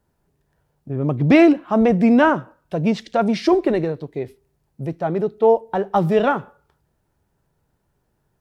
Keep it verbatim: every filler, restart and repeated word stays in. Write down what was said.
ובמקביל, המדינה תגיש כתב אישום כנגד התוקף, ותעמיד אותו על עבירה.